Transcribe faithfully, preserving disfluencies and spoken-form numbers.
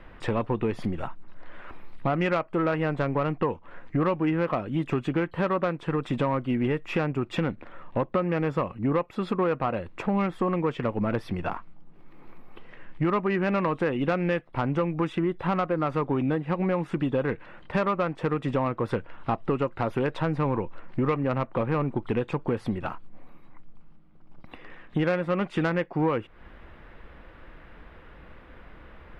제가 보도했습니다. 아미르 압둘라히안 장관은 또 유럽의회가 이 조직을 테러단체로 지정하기 위해 취한 조치는 어떤 면에서 유럽 스스로의 발에 총을 쏘는 것이라고 말했습니다. 유럽의회는 어제 이란 내 반정부 시위 탄압에 나서고 있는 혁명수비대를 테러단체로 지정할 것을 압도적 다수의 찬성으로 유럽연합과 회원국들에 촉구했습니다. 이란에서는 지난해 구월